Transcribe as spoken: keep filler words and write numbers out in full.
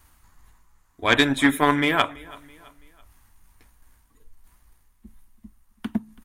Why didn't you phone me up?